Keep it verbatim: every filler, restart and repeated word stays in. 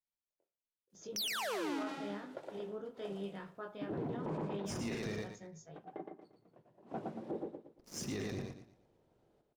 Zinemara joatea, liburutegira joatea baino gehiago gustatzen zait. Siete.